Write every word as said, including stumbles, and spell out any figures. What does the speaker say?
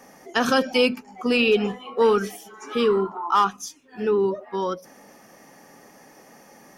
Ychydig glin wrth fyw at nhw bod.